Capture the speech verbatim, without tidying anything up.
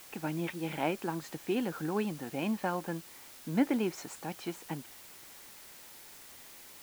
wanneer je rijdt langs de vele glooiende wijnvelden, middeleeuwse stadjes en